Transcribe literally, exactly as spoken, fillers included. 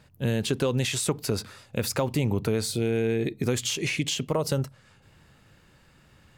czy ty odniesiesz sukces w scoutingu. To jest, to jest trzydzieści trzy procent